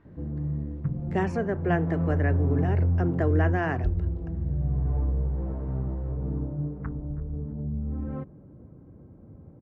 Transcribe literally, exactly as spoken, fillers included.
Casa de planta quadrangular amb teulada àrab.